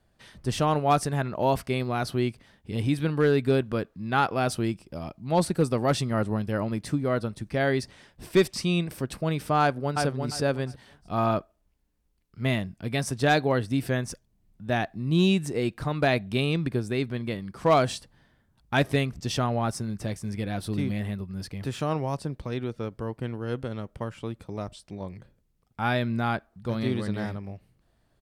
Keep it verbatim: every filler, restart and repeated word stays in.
Deshaun Watson had an off game last week. Yeah, he's been really good, but not last week, uh, mostly because the rushing yards weren't there. Only two yards on two carries. fifteen for twenty-five, one seventy-seven. Uh, man, against the Jaguars defense that needs a comeback game because they've been getting crushed, I think Deshaun Watson and the Texans get absolutely Dude, manhandled in this game. Deshaun Watson played with a broken rib and a partially collapsed lung. I am not going anywhere near. Dude is an animal.